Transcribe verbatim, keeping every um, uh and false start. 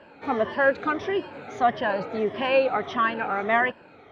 from a third country, such as the U K or China or America.